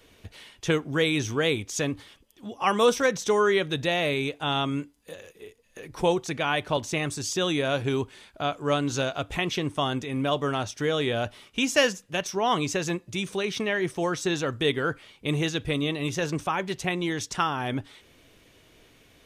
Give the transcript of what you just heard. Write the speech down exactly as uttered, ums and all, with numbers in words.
to raise rates. And our most read story of the day um, quotes a guy called Sam Cecilia, who uh, runs a, a pension fund in Melbourne, Australia. He says that's wrong. He says deflationary forces are bigger, in his opinion. And he says in five to ten years' time,